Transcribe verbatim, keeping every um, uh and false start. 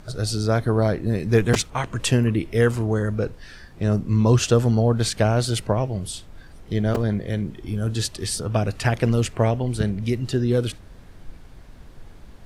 That's exactly right. There's opportunity everywhere, but you know, most of them are disguised as problems. You know, and, and you know, just it's about attacking those problems and getting to the other